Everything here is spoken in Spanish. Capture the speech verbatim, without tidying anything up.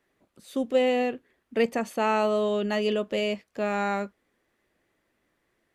súper rechazado, nadie lo pesca.